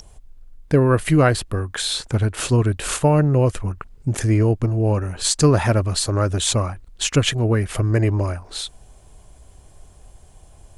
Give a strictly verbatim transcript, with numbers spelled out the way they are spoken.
There were a few icebergs that had floated far northward into the open water, still ahead of us on either side, stretching away for many miles.